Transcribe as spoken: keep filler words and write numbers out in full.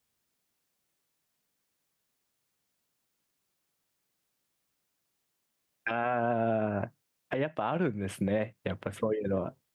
ああ、あ、やっぱあるんですね。やっぱそういうのは。